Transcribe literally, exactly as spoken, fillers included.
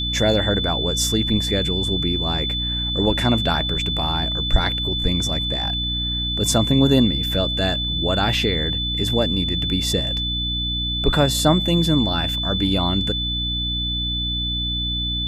Trevor heard about what sleeping schedules will be like, or what kind of diapers to buy, or practical things like that. But something within me felt that what I shared is what needed to be said. Because some things in life are beyond the